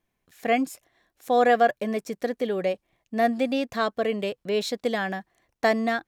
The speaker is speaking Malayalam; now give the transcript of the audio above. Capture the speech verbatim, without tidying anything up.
ഫ്രണ്ട്സ് ഫോറെവർ എന്ന ചിത്രത്തിലൂടെ നന്ദിനി ഥാപ്പറിന്റെ വേഷത്തിലാണ് തന്ന